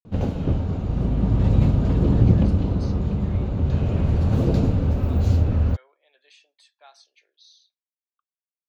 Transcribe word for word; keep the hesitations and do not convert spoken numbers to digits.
In addition to passengers.